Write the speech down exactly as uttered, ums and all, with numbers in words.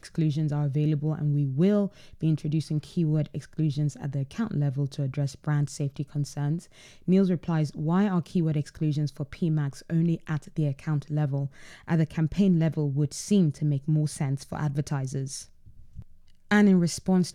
exclusions are available, and we will be introducing keyword exclusions at the account level to address brand safety concerns. Niels replies, why are keyword exclusions for P MAX only at the account level? At the campaign level would seem to make more sense for advertisers. And in response